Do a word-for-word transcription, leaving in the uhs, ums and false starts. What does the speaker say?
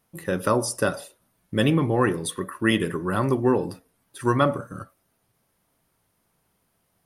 Following Cavell's death, many memorials were created around the world to remember her.